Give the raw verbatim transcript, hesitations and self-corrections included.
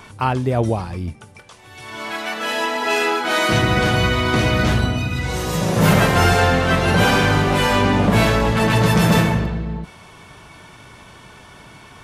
alle Hawaii.